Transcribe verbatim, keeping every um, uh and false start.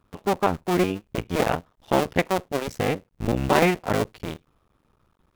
প্ৰকাশ কৰি এতিয়া হলফেকত পৰিছে মুম্বাইৰ আৰক্ষী।